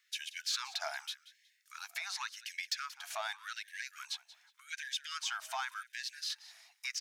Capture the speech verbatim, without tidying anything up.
But sometimes, well, it feels like it can be tough to find really great ones. With your sponsor, Fiverr Business, it's